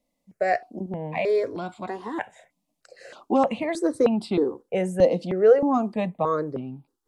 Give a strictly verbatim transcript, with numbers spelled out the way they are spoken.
but mm-hmm. I love what I have. Well, here's the thing too, is that if you really want good bonding,